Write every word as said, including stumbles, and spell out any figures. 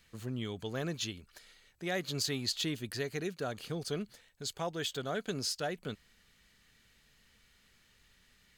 of renewable energy. The agency's Chief Executive, Doug Hilton, has published an open statement